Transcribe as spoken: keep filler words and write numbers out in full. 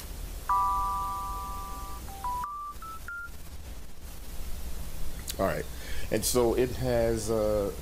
All right, and so it has uh,